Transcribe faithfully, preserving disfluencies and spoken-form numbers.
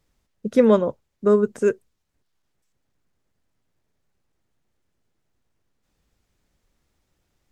生き物、動物。